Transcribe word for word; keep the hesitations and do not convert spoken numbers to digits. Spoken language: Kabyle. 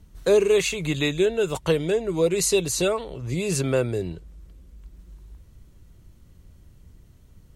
Arrac igellilen ad qqimen war isalsa d yizmamen.